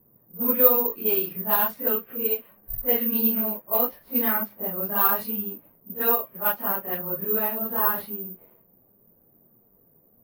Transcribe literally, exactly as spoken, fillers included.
Budou jejich zásilky v termínu od třináctého září do dvacátého druhého září